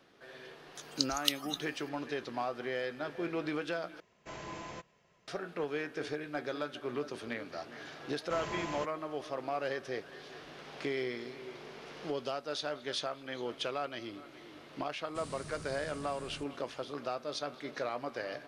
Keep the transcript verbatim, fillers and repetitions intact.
ना ही अंगूठे चुमण ते इतमाद रहा है, ना कोई ओदी वजह डिफरेंट होवे तो फिर इन्हां गल्लां च कोई लुत्फ नहीं हुंदा। जिस तरह अभी मौलाना वो फरमा रहे थे कि वो दाता साहब के सामने वो चला नहीं, माशाल्लाह बरकत है, अल्लाह और रसूल का फजल, दाता साहब की करामत है।